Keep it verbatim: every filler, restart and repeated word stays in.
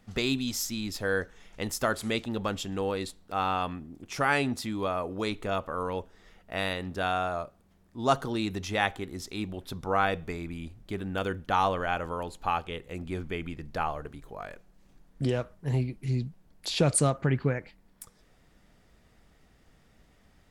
Baby sees her and starts making a bunch of noise, um, trying to uh, wake up Earl. And uh, luckily, the jacket is able to bribe Baby, get another dollar out of Earl's pocket, and give Baby the dollar to be quiet. Yep, and he, he shuts up pretty quick.